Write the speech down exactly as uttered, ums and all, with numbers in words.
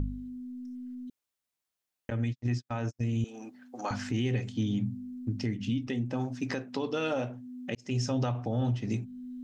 Geralmente eles fazem uma feira que interdita, então fica toda a extensão da ponte ali